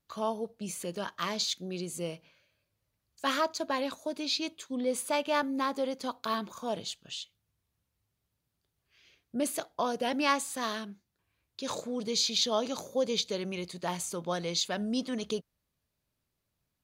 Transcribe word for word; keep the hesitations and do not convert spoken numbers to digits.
کاه و بی صدا اشک میریزه و حتی برای خودش یه توله سگم نداره تا غمخوارش باشه. مثل آدمی هستم که خورده شیشه های خودش داره میره تو دست و بالش و میدونه که